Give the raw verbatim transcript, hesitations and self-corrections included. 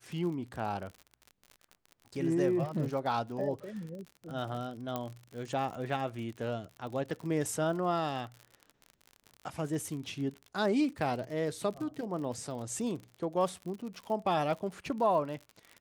filme, cara. Que eles levantam o jogador. Aham, uhum, não. Eu já, eu já vi, tá? Agora tá começando a, a fazer sentido. Aí, cara, é só pra eu ter uma noção assim, que eu gosto muito de comparar com futebol, né?